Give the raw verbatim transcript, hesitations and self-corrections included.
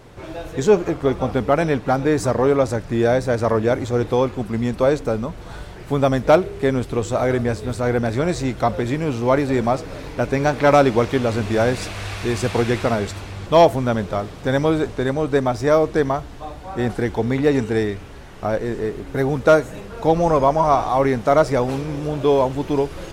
Eso es contemplar en el plan de desarrollo las actividades a desarrollar y sobre todo el cumplimiento a estas, ¿no? Fundamental que nuestros agremiaciones, nuestras agremiaciones y campesinos, usuarios y demás la tengan clara, al igual que las entidades eh, se proyectan a esto. No, fundamental. Tenemos, tenemos demasiado tema, entre comillas, y entre eh, eh, preguntas, cómo nos vamos a orientar hacia un mundo, a un futuro